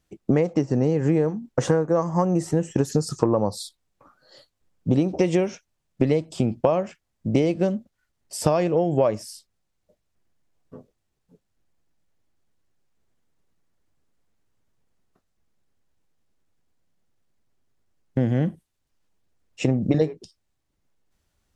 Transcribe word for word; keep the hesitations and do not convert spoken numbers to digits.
Mate yeteneği Riem aşağıdakilerden hangisinin süresini sıfırlamaz? Blink Dagger, Black King Bar, Dagon, Seal of Vice. Hı hı. Şimdi Black